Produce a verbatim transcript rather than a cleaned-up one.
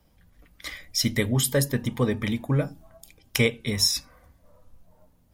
Si te gusta este tipo de película, ¿qué es?